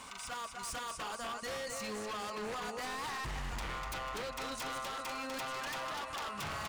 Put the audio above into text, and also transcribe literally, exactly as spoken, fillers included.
Sapa não desce o aluadé. Todos os novinhos te levam pra mamãe.